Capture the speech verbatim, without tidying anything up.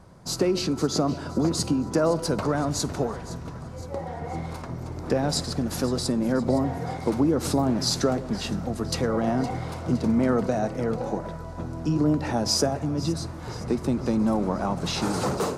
Station for some Whiskey Delta ground support. Dask is going to fill us in airborne, but we are flying a strike mission over Tehran into Mehrabad Airport. E-Lint has sat images. They think they know where al-Bashir is.